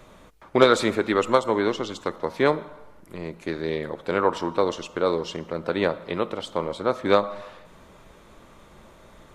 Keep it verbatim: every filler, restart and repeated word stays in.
Una de las iniciativas más novedosas de esta actuación, eh, que de obtener los resultados esperados se implantaría en otras zonas de la ciudad,